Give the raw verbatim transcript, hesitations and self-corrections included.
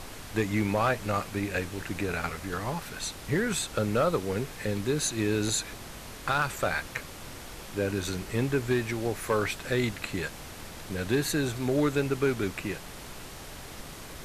that you might not be able to get out of your office. Here's another one, and this is I FAK. That is an individual first aid kit. Now this is more than the Boo Boo kit.